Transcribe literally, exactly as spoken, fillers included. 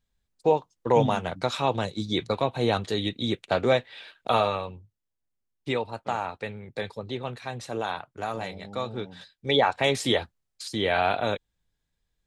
พวกโรอืมันอ่ะก็มเข้ามาอียิปต์แล้วก็พยายามจะยึดอียิปต์แต่ด้วยเอ่อคลีโอพัตราครับเป็นเป็นคนที่ค่อนข้างฉลาดแล้วอะอ๋ไรเงี้ยก็คืออไม่อยากให้เสียเสีย